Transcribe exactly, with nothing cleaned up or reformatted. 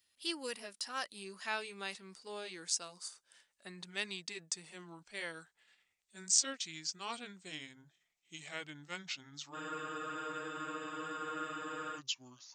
He would have taught you how you might employ yourself, and many did to him repair. And certes, not in vain, he had inventions rare worth.